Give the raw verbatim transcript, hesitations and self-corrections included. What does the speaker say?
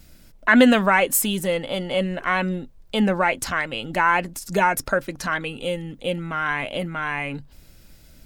I'm in the right season and, and I'm in the right timing. God's God's perfect timing in in my in my